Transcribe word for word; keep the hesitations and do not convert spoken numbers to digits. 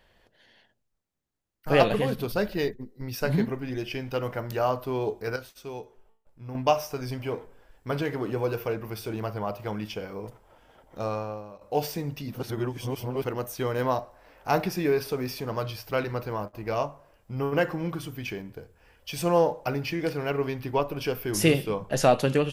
Poi Ah, a alla fine... proposito, sai che mi sa che Mhm. proprio di recente hanno cambiato e adesso non basta, ad esempio, immagina che io voglia fare il professore di matematica a un liceo. Eh, ho sentito, se quello che sono solo un'affermazione, ma anche se io adesso avessi una magistrale in matematica, non è comunque sufficiente. Ci sono all'incirca, se non erro, ventiquattro C F U, Sì, giusto? esatto, ventiquattro